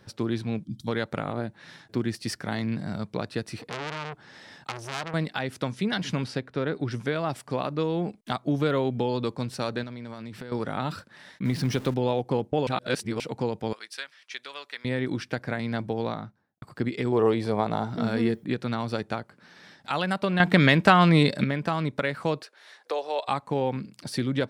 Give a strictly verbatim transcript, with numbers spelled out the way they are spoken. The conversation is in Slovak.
z turizmu tvoria práve turisti z krajín platiacich eur. A zároveň aj v tom finančnom sektore už veľa vkladov a úverov bolo dokonca denominovaných v eurách. Myslím, že to bolo okolo polovice, okolo polovice. Čiže do veľkej miery už tá krajina bola ako keby euroizovaná. Mm-hmm. Je, je to naozaj tak. Ale na to nejaký mentálny, mentálny prechod toho, ako si ľudia